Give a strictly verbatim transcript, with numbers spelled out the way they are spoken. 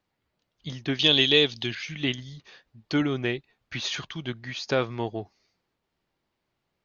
Il devient l'élève de Jules-Élie Delaunay puis surtout de Gustave Moreau.